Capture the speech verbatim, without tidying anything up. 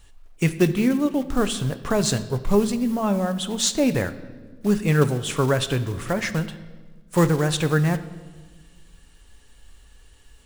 If the dear little person at present reposing in my arms will stay there, with intervals for rest and refreshment, for the rest of her nat-